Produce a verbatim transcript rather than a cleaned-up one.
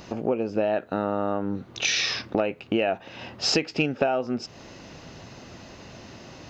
what is that? Um, like, yeah, sixteen thousand